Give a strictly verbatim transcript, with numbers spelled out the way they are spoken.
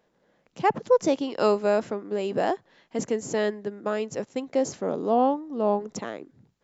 capital taking over from labour has concerned the minds of thinkers for a long long time